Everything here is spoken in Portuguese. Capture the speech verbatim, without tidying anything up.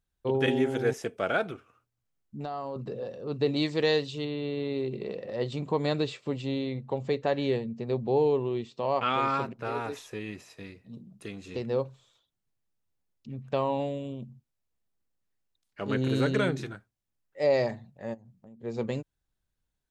O delivery é O... separado? Não, o, de- o delivery é de, é de encomendas, tipo, de confeitaria, entendeu? Bolos, tortas, Ah, tá, sobremesas, sei, sei. Entendi. entendeu? Então, É uma empresa grande, e né? é, é uma empresa bem.